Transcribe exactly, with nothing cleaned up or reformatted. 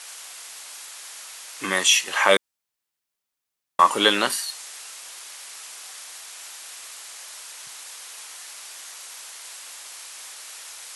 ماشي الحاجة مع كل الناس.